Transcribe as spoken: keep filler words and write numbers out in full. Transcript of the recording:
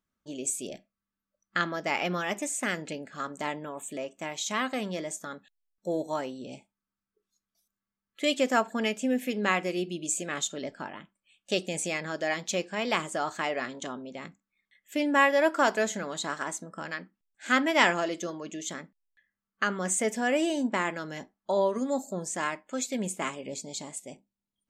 انگلیسیه. اما در امارت سندرینگهام در نورفلک در شرق انگلستان قوقاییه. توی کتابخونه تیم فیلمبرداری بی بی سی مشغول کارن. تکنسین ها دارن چک های لحظه آخری رو انجام میدن. فیلمبردارا کادراشون رو مشخص میکنن. همه در حال جنب و جوشن. اما ستاره این برنامه آروم و خونسرد پشت میز تحریرش نشسته.